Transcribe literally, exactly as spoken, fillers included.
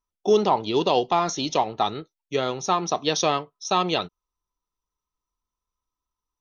觀塘繞道巴士撞躉，釀三十一傷，三人